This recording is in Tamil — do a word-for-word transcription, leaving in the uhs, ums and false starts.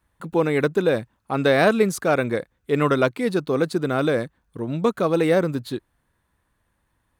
போன இடத்துல அந்த ஏர்லைன்ஸ்காரங்க என்னோட லக்கேஜ தொலைச்சதுனால ரொம்ப கவலையா இருந்துச்சு.